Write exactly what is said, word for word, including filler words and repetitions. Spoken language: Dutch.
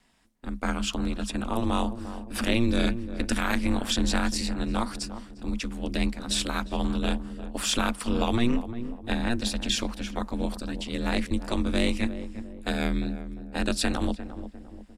En parasomnie, dat zijn allemaal vreemde gedragingen of sensaties in de nacht. Dan moet je bijvoorbeeld denken aan slaapwandelen of slaapverlamming. Uh, dus dat je 's ochtends wakker wordt en dat je je lijf niet kan bewegen. Um, uh, dat zijn allemaal